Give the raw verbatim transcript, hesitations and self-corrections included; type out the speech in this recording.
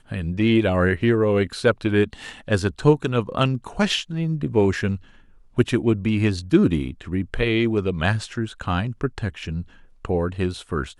Indeed, our hero accepted it as a token of unquestioning devotion, which it would be his duty to repay with a master's kind protection toward his first